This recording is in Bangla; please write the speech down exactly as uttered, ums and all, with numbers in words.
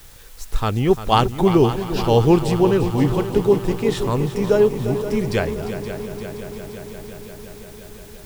স্থানীয় পার্কগুলো শহর জীবনের হৈহট্টগোল থেকে শান্তিদায়ক মুক্তির জায়গা।